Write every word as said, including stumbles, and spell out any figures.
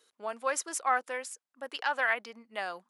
One voice was Arthur's, but the other I didn't know.